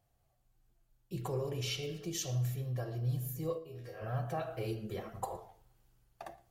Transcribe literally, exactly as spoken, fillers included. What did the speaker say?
I colori scelti sono fin dall'inizio il granata e il bianco.